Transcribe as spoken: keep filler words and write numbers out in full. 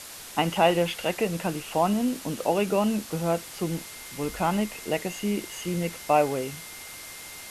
Ein Teil der Strecke in Kalifornien und Oregon gehört zum Volcanic Legacy Scenic Byway.